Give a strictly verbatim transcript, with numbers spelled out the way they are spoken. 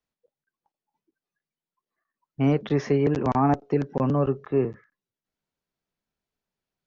மேற்றிசையில் வானத்தில் பொன்னொருக்கு